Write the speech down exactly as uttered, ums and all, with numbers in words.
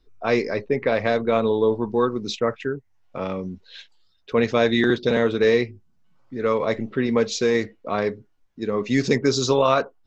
I, I think I have gone a little overboard with the structure. Um, twenty-five years, ten hours a day, you know, I can pretty much say, I, you know, if you think this is a lot,